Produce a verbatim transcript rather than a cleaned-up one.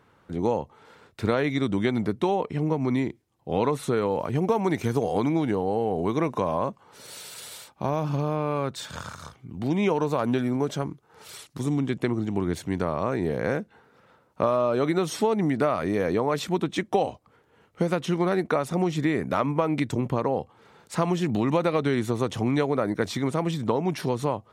가지고 드라이기로 녹였는데 또 현관문이 얼었어요. 아, 현관문이 계속 어는군요. 왜 그럴까? 아하, 참. 문이 얼어서 안 열리는 건 참 무슨 문제 때문에 그런지 모르겠습니다. 예. 아, 여기는 수원입니다. 예. 영하 십오 도 찍고 회사 출근하니까 사무실이 난방기 동파로 사무실 물바다가 되어 있어서 정리하고 나니까 지금 사무실이 너무 추워서